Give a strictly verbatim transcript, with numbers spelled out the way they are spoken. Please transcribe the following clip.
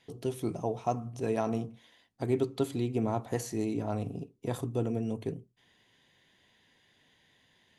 الطفل او حد يعني، اجيب الطفل يجي معاه بحيث يعني ياخد باله منه كده.